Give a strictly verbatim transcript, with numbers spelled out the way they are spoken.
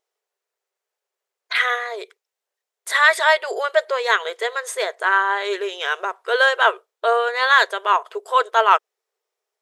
ใช่ ใช่ ๆ ดูอ้วนเป็นตัวอย่างเลย เจ๊มันเสียใจ อะไรอย่างเงี้ย แบบ ก็เลยแบบ เออ เนี่ยแหละจะบอกทุกคนตลอด